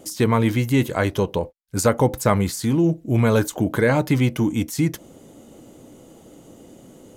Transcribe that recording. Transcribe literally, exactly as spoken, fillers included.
ste mali vidieť aj toto. Za kopcami silu, umeleckú kreativitu i cit